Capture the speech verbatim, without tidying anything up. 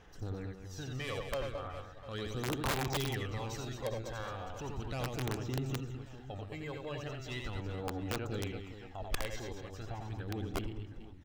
可能是没有办法哦，有时候是空间，有时候是公差，做不到这么精准。我们运用万象接头呢，我们就可以好排除我们这方面的问题。